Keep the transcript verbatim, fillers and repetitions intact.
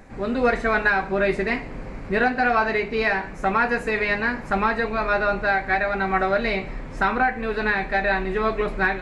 ಒಂದು ವರ್ಷವನ್ನು ಪೂರೈಸಿದೆ. ನಿರಂತರವಾದ ರೀತಿಯ ಸಮಾಜ ಸೇವೆಯನ್ನು, ಸಮಾಜವಾದಂಥ ಕಾರ್ಯವನ್ನು ಮಾಡುವಲ್ಲಿ ಸಾಮ್ರಾಟ್ ನ್ಯೂಸ್ನ ಕಾರ್ಯ ನಿಜವಾಗ್ಲೂ